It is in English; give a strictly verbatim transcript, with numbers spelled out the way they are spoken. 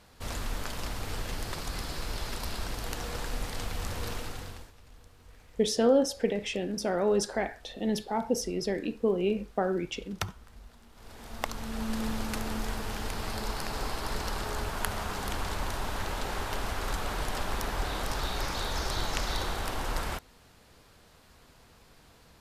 Priscilla's predictions are always correct, and his prophecies are equally far-reaching.